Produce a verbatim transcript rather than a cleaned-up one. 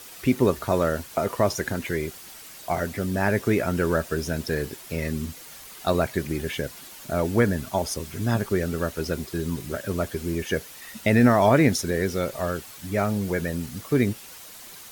people of color across the country are dramatically underrepresented in elected leadership. Uh, women also dramatically underrepresented in re- elected leadership. And in our audience today is a, are young women, including